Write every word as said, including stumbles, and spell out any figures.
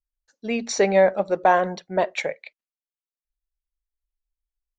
lead singer of the band Metric.